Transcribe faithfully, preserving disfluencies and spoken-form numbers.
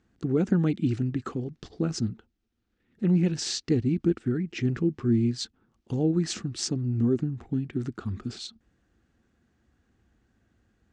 The weather might even be called pleasant, and we had a steady but very gentle breeze, always from some northern point of the compass.